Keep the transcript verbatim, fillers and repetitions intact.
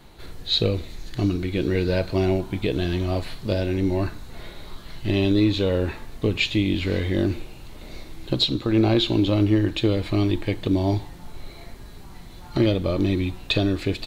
So I'm going to be getting rid of that plant. I won't be getting anything off that anymore. And these are Butch teas right here. Got some pretty nice ones on here too. I finally picked them all. I got about maybe ten or fifteen